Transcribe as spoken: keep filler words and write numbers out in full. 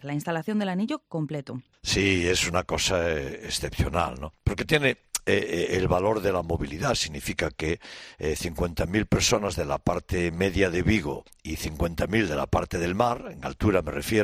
la instalación del anillo completo. Sí, es una cosa eh, excepcional, ¿no? Porque tiene eh, el valor de la movilidad. Significa que eh, cincuenta mil personas de la parte media de Vigo y cincuenta mil de la parte del mar, en altura me refiero,